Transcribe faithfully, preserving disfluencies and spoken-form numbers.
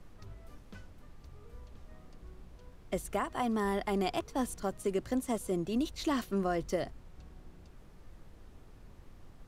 Es gab einmal eine etwas trotzige Prinzessin, die nicht schlafen wollte.